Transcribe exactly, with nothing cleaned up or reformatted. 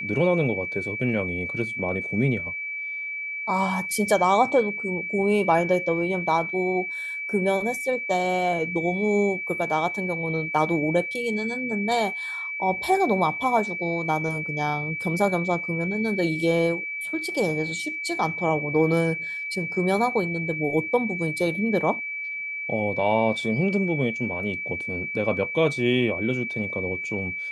늘어나는 것 같아서 흡연량이. 그래서 좀 많이 고민이야. 아, 진짜 나 같아도 그 고민이 많이 되겠다. 왜냐면 나도 금연했을 때 너무, 그러니까 나 같은 경우는 나도 오래 피기는 했는데, 어, 폐가 너무 아파가지고 나는 그냥 겸사겸사 금연했는데 이게 솔직히 얘기해서 쉽지가 않더라고. 너는 지금 금연하고 있는데 뭐 어떤 부분이 제일 힘들어? 어, 나 지금 힘든 부분이 좀 많이 있거든. 내가 몇 가지 알려줄 테니까 너 좀